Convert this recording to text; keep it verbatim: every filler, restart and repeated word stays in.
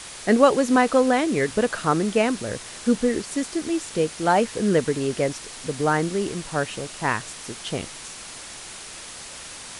And what was Michael Lanyard but a common gambler who persistently staked life and liberty against the blindly impartial casts of chance?